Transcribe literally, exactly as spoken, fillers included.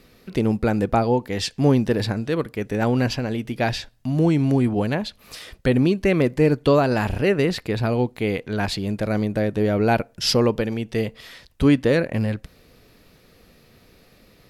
Tiene un plan de pago que es muy interesante porque te da unas analíticas muy muy buenas. Permite meter todas las redes, que es algo que la siguiente herramienta que te voy a hablar solo permite Twitter en el